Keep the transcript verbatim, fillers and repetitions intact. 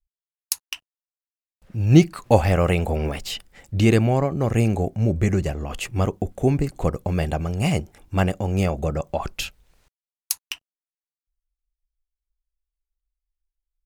Nick ohero ringo ng'wech. Diere moro noringo mobedo jaloch mar okombe kod omenda mang'eny mane ong'iewo godo ot.